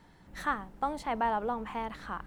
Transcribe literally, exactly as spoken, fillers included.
ค่ะต้องใช้ใบรับรองแพทย์ค่ะ